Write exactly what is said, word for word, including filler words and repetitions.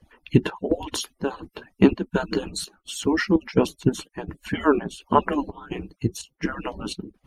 It holds that independence, social justice and fairness underline its journalism.